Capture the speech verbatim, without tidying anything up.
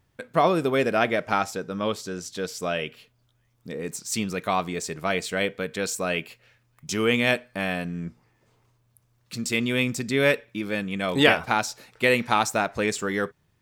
Probably the way that I get past it the most is just like, it seems like obvious advice, right? But just like doing it and continuing to do it, even, you know, yeah. get past, getting past that place where you're